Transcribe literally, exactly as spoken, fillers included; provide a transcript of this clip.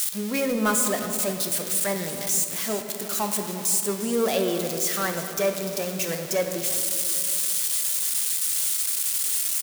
You really must let them thank you for the friendliness, the help, the confidence, the real aid at a time of deadly danger and deadly